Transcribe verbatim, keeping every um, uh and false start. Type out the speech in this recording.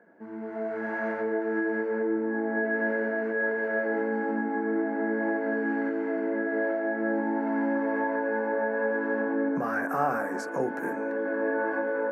My eyes open.